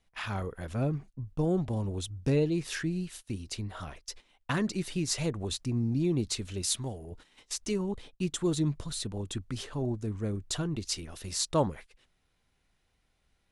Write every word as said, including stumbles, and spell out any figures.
However, Bonbon was barely three feet in height, and if his head was diminutively small, still it was impossible to behold the rotundity of his stomach.